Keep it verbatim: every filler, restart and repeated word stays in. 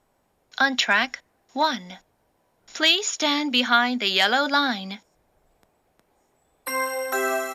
On track one, please stand behind the yellow line.